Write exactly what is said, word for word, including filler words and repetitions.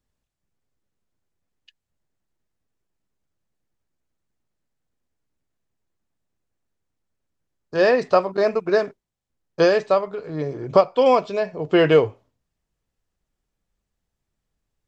É, estava ganhando o Grêmio. É, estava. eh, Empatou ontem, né? Ou perdeu?